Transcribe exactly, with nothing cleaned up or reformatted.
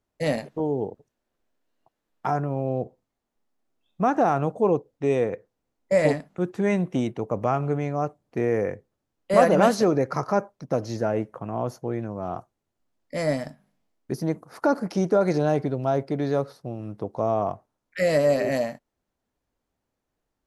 ええ、と、あの、まだあの頃って、トッええ、プにじゅうとか番組があって、ええ、まありました。だラジオでかかってた時代かな、そういうのが。ええ、別に深く聞いたわけじゃないけど、マイケル・ジャクソンとか、ええ、ええ、